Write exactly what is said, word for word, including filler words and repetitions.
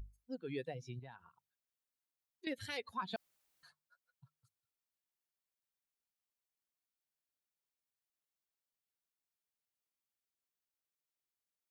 四个月带薪假，这也太夸张。